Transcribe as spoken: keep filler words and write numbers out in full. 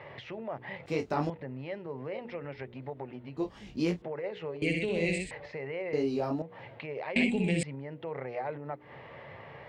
suma que estamos teniendo dentro de nuestro equipo político, y es por eso, y esto es, se debe, digamos, que hay un convencimiento real, una